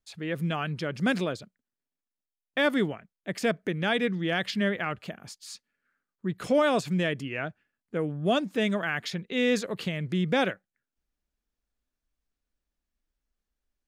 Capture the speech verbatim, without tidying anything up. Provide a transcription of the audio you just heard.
philosophy of non-judgmentalism. Everyone, except benighted reactionary outcasts, recoils from the idea that one thing or action is or can be better.